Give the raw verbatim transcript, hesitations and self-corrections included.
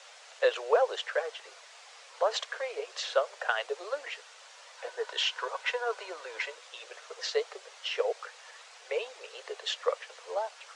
as well as tragedy, must create some kind of illusion, and the destruction of the illusion, even for the sake of a joke, may mean the destruction of the laughter.